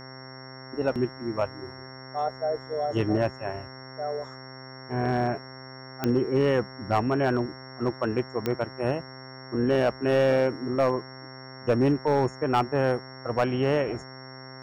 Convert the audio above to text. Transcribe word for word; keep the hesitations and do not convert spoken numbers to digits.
जिला मिर्च की बीमारी में है, जिरनिया से आए हैं। ये ब्राह्मण है अनु अनु पंडित चौबे करके है, उनने अपने मतलब जमीन को उसके नाम पे करवा ली है।